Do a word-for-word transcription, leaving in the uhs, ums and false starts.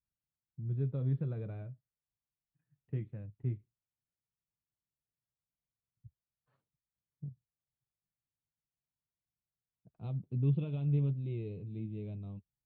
मुझे तो अभी से लग रहा है। ठीक है, ठीक। आप दूसरा गांधी मत लिए लीजिएगा नाम।